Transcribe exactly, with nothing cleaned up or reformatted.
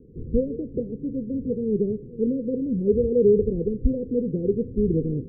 थोड़ा सा ट्रैफिक एकदम खत्म हो जाए और मैं एक बार ना हाईवे वाले रोड पर आ जाऊँ, फिर आप मेरी गाड़ी की स्पीड देखें।